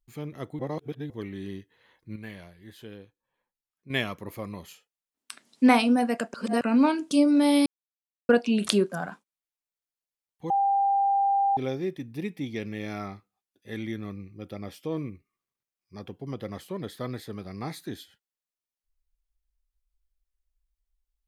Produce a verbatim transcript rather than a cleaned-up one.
Φαν, ακούγεται πολύ νέα. Είσαι νέα προφανώς. Ναι, είμαι δεκαπέντε χρονών και είμαι πρώτη ηλικίου τώρα. Δηλαδή την τρίτη γενναία Ελλήνων μεταναστών, να το πω μεταναστών, αισθάνεσαι μετανάστης?